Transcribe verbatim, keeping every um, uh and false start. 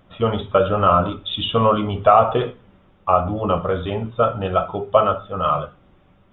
Le competizioni stagionali si sono limitate ad una presenza nella Coppa nazionale.